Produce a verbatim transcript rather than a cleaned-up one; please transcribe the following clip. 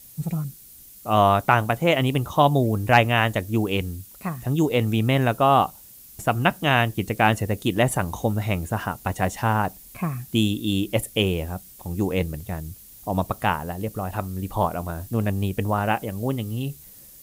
เอ่อต่างประเทศอันนี้เป็นข้อมูลรายงานจาก ยู เอ็น ทั้ง ยู เอ็น Women แล้วก็สำนักงานกิจการเศรษฐกิจและสังคมแห่งสหประชาชาติ ดี อี เอส เอ ครับของ ยู เอ็น เหมือนกันออกมาประกาศแล้วเรียบร้อยทำรีพอร์ตออกมานู่นนั่นนี่เป็นวาระอย่างงู้นอย่างนี้